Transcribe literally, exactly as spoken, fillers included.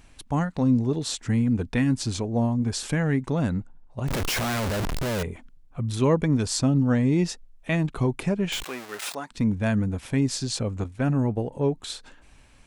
sparkling little stream that dances along this fairy glen like a child at play, absorbing the sun rays and coquettishly reflecting them in the faces of the venerable oaks